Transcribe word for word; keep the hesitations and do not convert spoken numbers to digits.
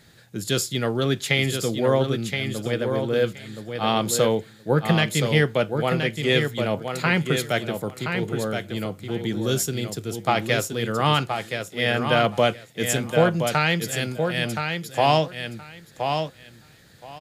It's just, you know, really changed just, the world know, really and, changed and the way the that we live. The way that um, we live. So we're connecting um, so here, but we're wanted to give, here, you know, time give, perspective you know, for people who are, you know, will be listening to this podcast later on. And, uh, but it's important times and times. Paul and Paul.